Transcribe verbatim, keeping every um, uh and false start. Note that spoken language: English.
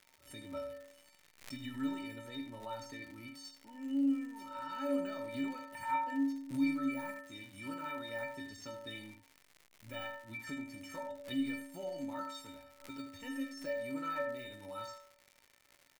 Think about it. Did you really innovate in the last eight weeks? Mm, I don't know. You know what happened? We reacted, you and I reacted to something that we couldn't control. And you get full marks for that. But the pivots that you and I have made in the last